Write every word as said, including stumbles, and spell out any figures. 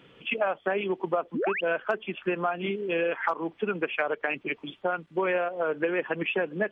ئاسایی وەکو باسم کرد خەڵکی سلێمانی حەڕووکترن لە شارەکانی کوردستان بۆیە لەوێ هەمیشە